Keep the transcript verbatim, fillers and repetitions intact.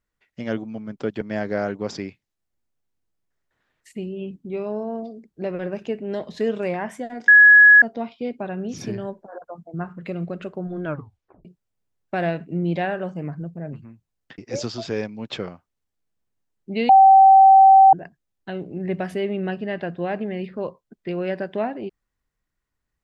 en algún momento yo me haga algo así. Sí, yo la verdad es que no soy reacia al tatuaje para mí, Sí. sino para los demás, porque lo encuentro como un arte, para mirar a los demás, no para mí. Ujú. Sí, eso sucede mucho. Yo a- le pasé mi máquina a tatuar y me dijo, te voy a tatuar y